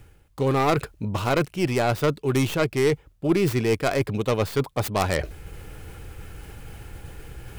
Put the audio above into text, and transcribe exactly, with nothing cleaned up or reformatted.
کونارک بھارت کی ریاست اڈیشہ کے پوری ضلع کا ایک متوسط قصبہ ہے۔